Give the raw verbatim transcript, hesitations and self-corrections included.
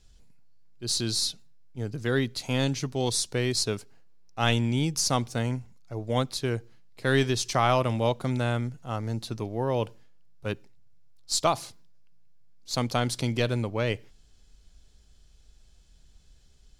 This is, you know, the very tangible space of, I need something. I want to carry this child and welcome them um, into the world, but stuff sometimes can get in the way.